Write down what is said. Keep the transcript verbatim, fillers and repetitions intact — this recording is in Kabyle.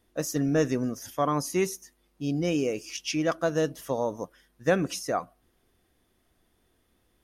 Aselmad-iw n tefransist yenna-ak kečč ilaq ad d-teffɣeḍ d ameksa.